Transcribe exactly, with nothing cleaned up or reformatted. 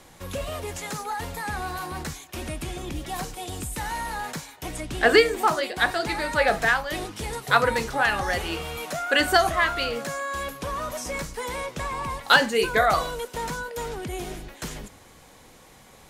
At least it's not like, I feel like if it was like a ballad, I would have been crying already. But it's so happy. Anji, girl.